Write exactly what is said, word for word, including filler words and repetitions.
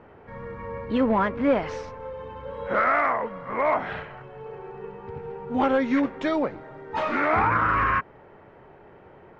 You want this. Oh, boy. What are you doing?